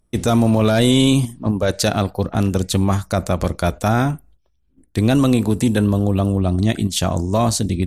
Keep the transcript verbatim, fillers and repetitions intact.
Kita memulai membaca Al-Quran terjemah kata per kata dengan mengikuti dan mengulang-ulangnya insya Allah sedikit